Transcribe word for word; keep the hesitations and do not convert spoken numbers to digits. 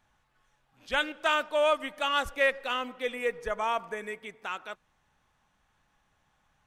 जनता को विकास के काम के लिए जवाब देने की ताकत